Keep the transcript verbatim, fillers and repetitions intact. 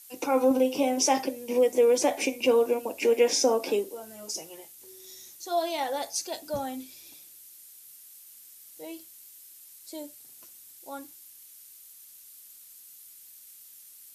probably came second with the reception children, which were just so cute when they were singing it. So yeah, let's get going. Three, two, one.